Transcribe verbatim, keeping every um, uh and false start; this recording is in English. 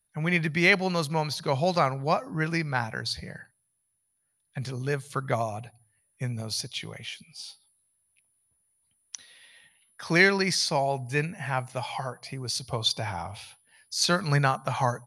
And we need to be able in those moments to go, hold on, what really matters here? And to live for God in those situations. Clearly, Saul didn't have the heart he was supposed to have. Certainly not the heart